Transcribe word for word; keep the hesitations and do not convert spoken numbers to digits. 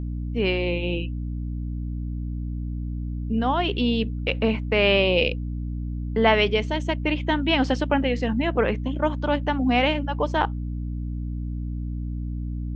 Sí. No, y, y, e- este, la belleza de esa actriz también, o sea, sorprendente, yo decía, Dios mío, pero este rostro de esta mujer es una cosa